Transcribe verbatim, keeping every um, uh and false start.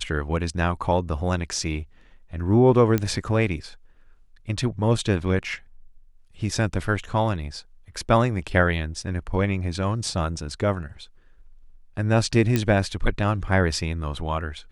of what is now called the Hellenic Sea, and ruled over the Cyclades, into most of which he sent the first colonies, expelling the Carians and appointing his own sons as governors, and thus did his best to put down piracy in those waters.